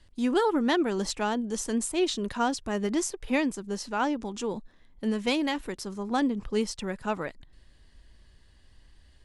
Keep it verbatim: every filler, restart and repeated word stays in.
You will remember, Lestrade, the sensation caused by the disappearance of this valuable jewel and the vain efforts of the London police to recover it.